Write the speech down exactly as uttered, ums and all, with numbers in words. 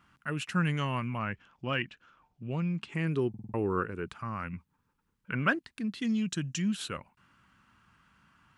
I was turning on my light one candle hour at a time, and meant to continue to do so.